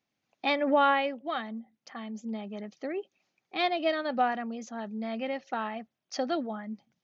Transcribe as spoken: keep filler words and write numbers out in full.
and y one times negative three. And again on the bottom, we still have negative five to the one